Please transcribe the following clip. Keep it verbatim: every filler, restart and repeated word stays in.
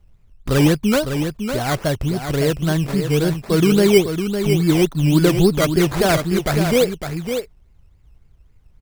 प्रयत्न प्रयत्न त्यासाठी प्रयत्नांची गरज पडू नये ही एक मूलभूत अपेक्षा असली पाहिजे पाहिजे